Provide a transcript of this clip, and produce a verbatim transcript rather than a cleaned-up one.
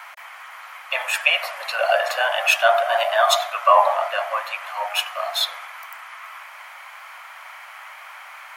Im Spätmittelalter entstand eine erste Bebauung an der heutigen Hauptstraße.